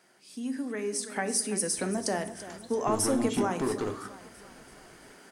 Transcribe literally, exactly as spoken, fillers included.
He who raised Christ Jesus from the dead will also give life